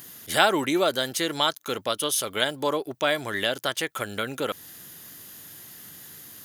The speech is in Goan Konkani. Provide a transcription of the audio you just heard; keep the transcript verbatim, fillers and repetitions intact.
ह्या रूढिवादांचेर मात करपाचो सगळ्यांत बरो उपाय म्हणल्यार ताचें खंडण करप.